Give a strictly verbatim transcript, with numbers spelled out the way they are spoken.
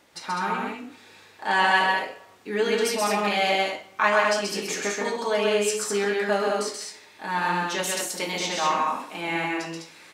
time. Uh, you really just want to get, I like to use a triple glaze clear coat um, just to finish it off. And